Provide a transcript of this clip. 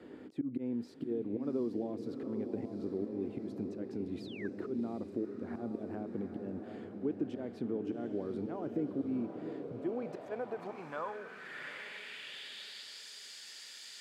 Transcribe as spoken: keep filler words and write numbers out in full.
Two-game skid, one of those losses coming at the hands of the lowly Houston Texans. You simply could not afford to have that happen again with the Jacksonville Jaguars. And now I think we, do we definitively know